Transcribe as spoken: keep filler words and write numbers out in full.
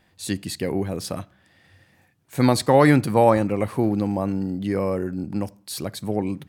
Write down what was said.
psykiska ohälsa. För man ska ju inte vara i en relation om man gör något slags våld